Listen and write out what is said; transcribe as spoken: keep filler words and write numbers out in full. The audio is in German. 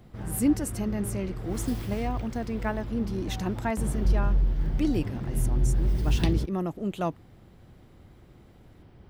Sind es tendenziell die großen Player unter den Galerien? Die Standpreise sind ja billiger als sonst. Nicht? Wahrscheinlich immer noch unglaublich.